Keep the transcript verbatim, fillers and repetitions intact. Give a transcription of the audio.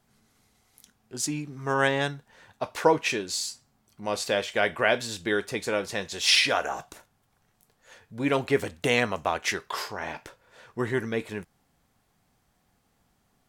Z Moran approaches mustache guy, grabs his beer, takes it out of his hand, and says, "Shut up. We don't give a damn about your crap. We're here to make an..."